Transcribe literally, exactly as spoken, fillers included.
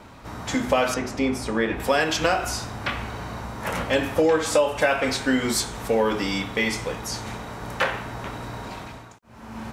two five sixteenths serrated flange nuts, and four self-tapping screws for the base plates.